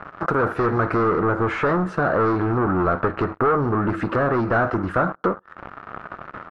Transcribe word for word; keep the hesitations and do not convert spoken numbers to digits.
Sartre afferma che la coscienza è il nulla perché può nullificare i dati di fatto